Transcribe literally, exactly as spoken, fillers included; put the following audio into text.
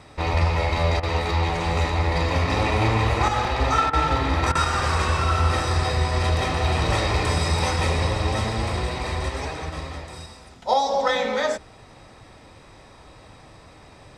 All grain mess.